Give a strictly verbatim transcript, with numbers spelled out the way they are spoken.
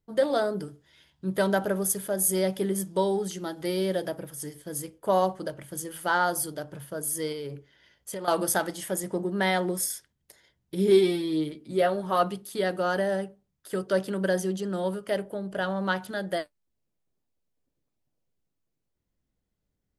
modelando. Então dá para você fazer aqueles bowls de madeira, dá para você fazer copo, dá para fazer vaso, dá para fazer, sei lá, eu gostava de fazer cogumelos. E, e é um hobby que agora que eu tô aqui no Brasil de novo, eu quero comprar uma máquina dessa.